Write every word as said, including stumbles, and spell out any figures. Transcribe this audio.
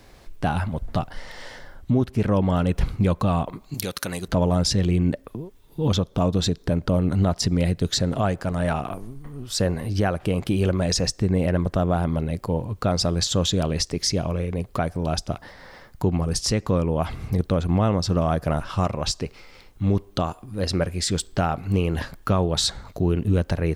tämä, mutta muutkin romaanit, joka, jotka niinku tavallaan Selin osoittautui sitten tuon natsimiehityksen aikana ja sen jälkeenkin ilmeisesti niin enemmän tai vähemmän niinku kansallissosialistiksi ja oli niinku kaikenlaista kummallista sekoilua niinku toisen maailmansodan aikana harrasti, mutta esimerkiksi just tämä niin kauas kuin yötä